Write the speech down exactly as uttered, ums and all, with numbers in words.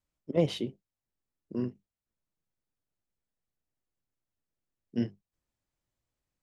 ماشي. إمم. إمم.